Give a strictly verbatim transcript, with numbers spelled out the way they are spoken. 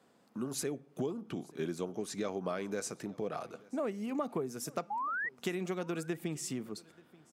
Não sei o quanto eles vão conseguir arrumar ainda essa temporada. Não, e uma coisa, você tá querendo jogadores defensivos.